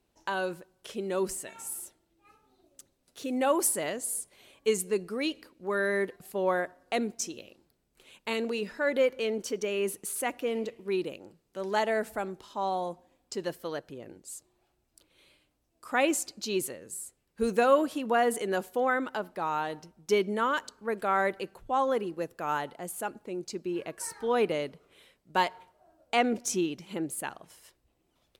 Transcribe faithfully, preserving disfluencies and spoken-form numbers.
of kenosis. Kenosis is the Greek word for emptying, and we heard it in today's second reading, the letter from Paul to the Philippians. Christ Jesus, who though he was in the form of God, did not regard equality with God as something to be exploited, but emptied himself,